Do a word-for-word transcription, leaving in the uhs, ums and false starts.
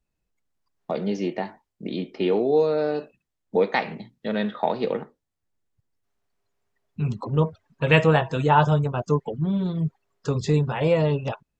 Hỏi như gì ta? Bị thiếu ờ, bối cảnh cho nên khó hiểu lắm. Ừ, cũng đúng. Thực ra tôi làm tự do thôi nhưng mà tôi cũng thường xuyên phải ờ, gặp